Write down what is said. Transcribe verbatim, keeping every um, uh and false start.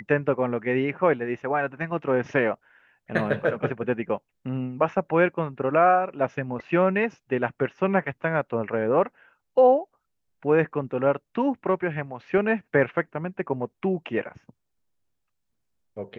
contento con lo que dijo y le dice, bueno, te tengo otro deseo. No, en un caso hipotético. Mm, vas a poder controlar las emociones de las personas que están a tu alrededor o puedes controlar tus propias emociones perfectamente como tú quieras. Ok.